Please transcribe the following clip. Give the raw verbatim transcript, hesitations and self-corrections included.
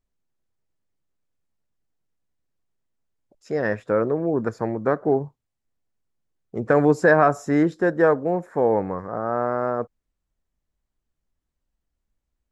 Sim, a história não muda, só muda a cor. Então você é racista de alguma forma. Ah,